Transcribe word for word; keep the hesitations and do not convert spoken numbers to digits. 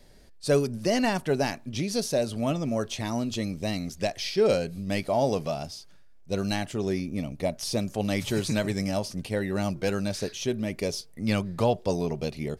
So then after that, Jesus says one of the more challenging things that should make all of us that are naturally, you know, got sinful natures and everything else and carry around bitterness, that should make us, you know, gulp a little bit here.